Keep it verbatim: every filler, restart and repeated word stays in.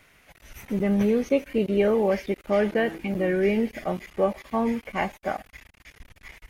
The music video was recorded in the ruins of Borgholm Castle.